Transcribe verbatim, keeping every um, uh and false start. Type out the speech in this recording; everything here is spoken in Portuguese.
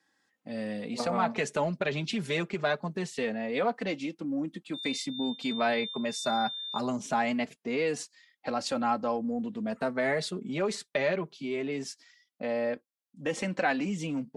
É, isso uhum. é uma questão para a gente ver o que vai acontecer, né? Eu acredito muito que o Facebook vai começar a lançar N F Ts relacionado ao mundo do metaverso, e eu espero que eles é, descentralizem um